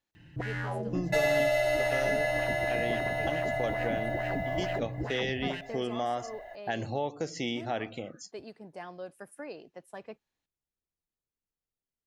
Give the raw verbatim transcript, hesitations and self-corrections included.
Marine Squadron, League of Fairy, Full Mast, and Hawker Sea Hurricanes. That you can download for free. That's like a